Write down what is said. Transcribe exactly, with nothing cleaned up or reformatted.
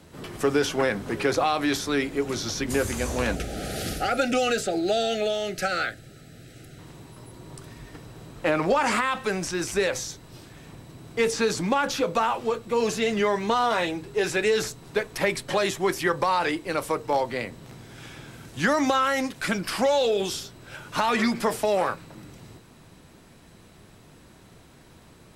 for this win, because obviously it was a significant win. I've been doing this a long, long time. And what happens is this. It's as much about what goes in your mind as it is that takes place with your body in a football game. Your mind controls how you perform.